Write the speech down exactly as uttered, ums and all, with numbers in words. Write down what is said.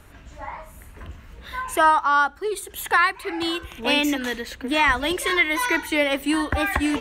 So uh, please subscribe to me. Links in, in the description. Yeah, links in the description if you if you